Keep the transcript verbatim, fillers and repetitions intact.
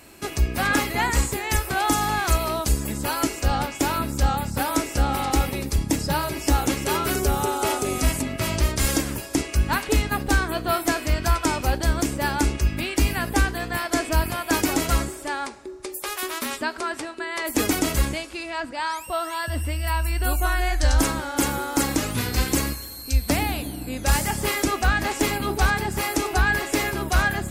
Sacode o médio, tem que rasgar uma porrada sem grave do paredão. E vem, e vai descendo, vai descendo, vai descendo, vai descendo, vai descendo.